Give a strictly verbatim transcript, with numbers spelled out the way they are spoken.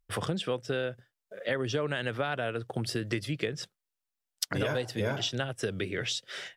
Overigens, want uh, Arizona en Nevada, dat komt uh, dit weekend. En dan ja, weten we ja. wie de Senaat uh, beheerst.